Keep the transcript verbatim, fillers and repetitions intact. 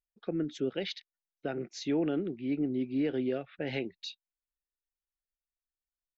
vollkommen zu Recht Sanktionen gegen Nigeria verhängt.